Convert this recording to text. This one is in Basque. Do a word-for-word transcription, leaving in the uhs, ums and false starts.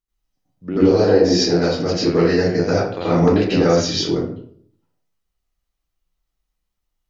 Blogaren izena asmatzeko lehiaketa Ramonek irabazi zuen.